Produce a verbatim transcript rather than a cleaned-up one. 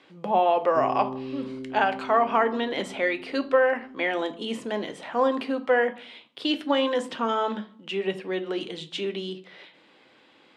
Barbara. Uh, Carl Hardman is Harry Cooper. Marilyn Eastman is Helen Cooper. Keith Wayne is Tom. Judith Ridley is Judy.